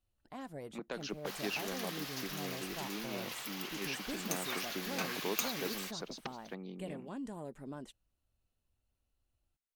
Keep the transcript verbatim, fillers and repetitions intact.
Мы также поддерживаем объективные выявления и ежедневное обсуждение угроз, связанных с распространением.